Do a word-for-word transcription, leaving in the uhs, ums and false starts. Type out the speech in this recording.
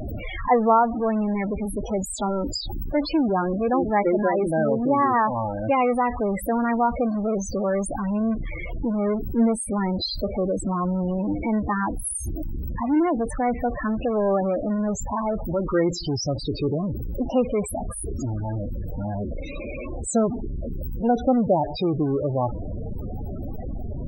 I love going in there because the kids don't, they're too young. They don't they recognize don't me. Yeah, yeah, exactly. So when I walk into those doors, I'm, you know, Miss Lynch, Dakota's mommy, and that's, I don't know, that's where I feel comfortable in, in most pride. What grades do you substitute in? K through six. All right, right. So let's come back to the Iraq